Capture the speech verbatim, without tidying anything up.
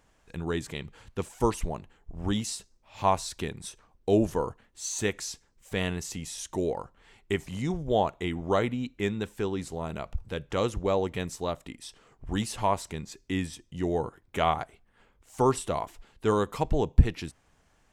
and Rays game. The first one, Rhys Hoskins over six fantasy score. If you want a righty in the Phillies lineup that does well against lefties, Rhys Hoskins is your guy. First off, there are a couple of pitches